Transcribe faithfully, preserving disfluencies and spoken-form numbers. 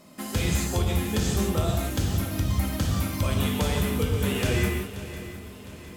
Исходит тишина, понимает только я.